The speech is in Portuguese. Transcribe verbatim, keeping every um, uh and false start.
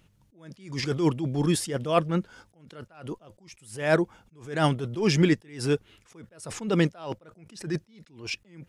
O antigo jogador do Borussia Dortmund, contratado a custo zero no verão de dois mil e treze, foi peça fundamental para a conquista de títulos em